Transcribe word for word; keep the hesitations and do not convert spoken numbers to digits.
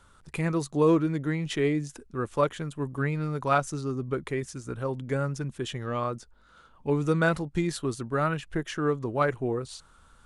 The candles glowed in the green shades. The reflections were green in the glasses of the bookcases that held guns and fishing rods. Over the mantelpiece was the brownish picture of the white horse.